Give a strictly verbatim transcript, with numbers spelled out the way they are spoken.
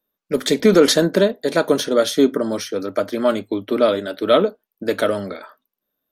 L'objectiu del centre és la conservació i promoció del patrimoni cultural i natural de Karonga.